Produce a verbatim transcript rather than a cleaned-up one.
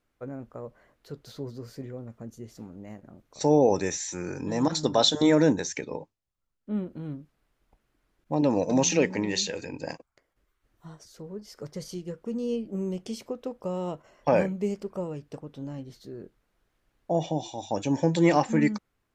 なんかちょっと想像するような感じですもんね、なんか。そうですうね。まあちょっと場ん。所によるんですけど、うんうん。まあでもうー面白い国でしたん。よ、全然。あ、そうですか。私逆にメキシコとかはい。南米とかは行ったことないです。あははは。じゃあもう本当にアフリカうん。